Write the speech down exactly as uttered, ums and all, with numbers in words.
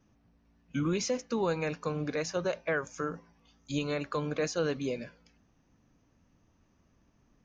Luisa estuvo en el Congreso de Erfurt y en el Congreso de Viena.